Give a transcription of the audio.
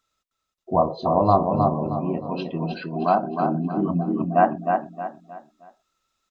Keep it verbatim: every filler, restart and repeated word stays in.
Qualsevol altra malaltia cardiovascular amb una mortalitat